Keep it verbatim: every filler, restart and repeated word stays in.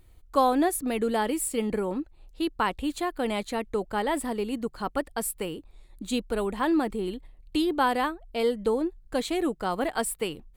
Corners medullaris syndrome ही पाठीच्या कण्याच्या टोकाला झालेली दुखापत असते, जी प्रौढांमधील टी बारा एल दोन कशेरुकावर असते.